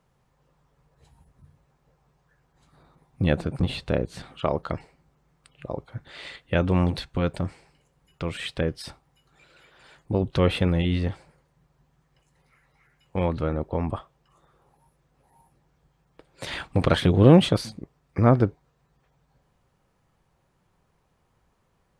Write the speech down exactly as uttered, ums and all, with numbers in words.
Нет, это не считается. Жалко. Жалко. Я думал, типа, это тоже считается. Был бы вообще на изи. О, двойной комбо. Мы прошли уровень. Сейчас надо